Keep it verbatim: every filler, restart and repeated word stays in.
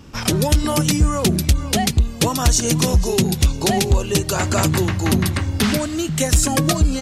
One no hero. Wọ́n máa ṣe gógó, kó wọlé kàkà gógó. Mo ní kẹsàn-án wó yẹn.